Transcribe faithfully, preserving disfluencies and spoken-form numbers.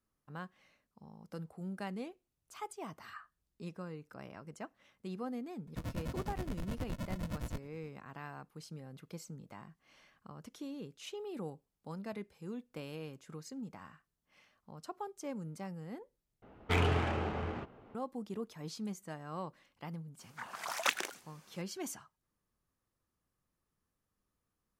아마 어, 어떤 공간을 차지하다. 이거일 거예요. 그죠? 근데 이번에는 이렇게 또 다른 의미가 있다는 것을 알아보시면 좋겠습니다. 어, 특히 취미로 뭔가를 배울 때 주로 씁니다. 어, 첫 번째 문장은 들어보기로 결심했어요. 라는 문장이에요. 어, 결심했어.